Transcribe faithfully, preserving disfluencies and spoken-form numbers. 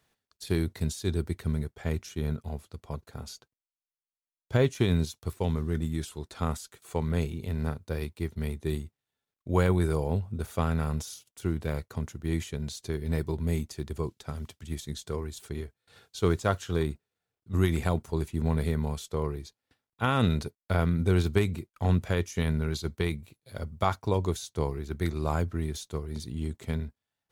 to consider becoming a patron of the podcast. Patrons perform a really useful task for me in that they give me the wherewithal, the finance through their contributions to enable me to devote time to producing stories for you. So it's actually really helpful if you want to hear more stories. And um, there is a big, on Patreon, there is a big uh, backlog of stories, a big library of stories that you can